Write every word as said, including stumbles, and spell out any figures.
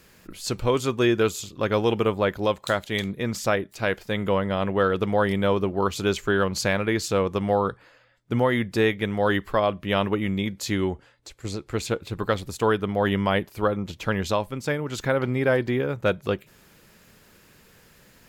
supposedly there's like a little bit of like Lovecraftian insight type thing going on where the more you know, the worse it is for your own sanity. So the more the more you dig and more you prod beyond what you need to to, pre- pre- to progress with the story, the more you might threaten to turn yourself insane, which is kind of a neat idea that like